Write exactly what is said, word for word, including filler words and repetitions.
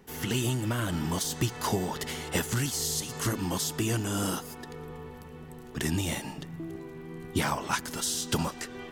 Fleeing man must be caught, every secret must be unearthed. But in the end, Yao lacked the stomach